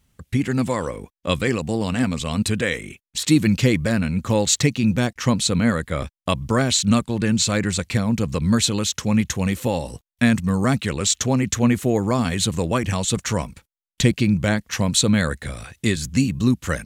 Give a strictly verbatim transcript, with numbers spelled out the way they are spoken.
Peter Navarro, available on Amazon today. Stephen K. Bannon calls Taking Back Trump's America a brass-knuckled insider's account of the merciless twenty twenty fall and miraculous twenty twenty-four rise of the White House of Trump. Taking Back Trump's America is the blueprint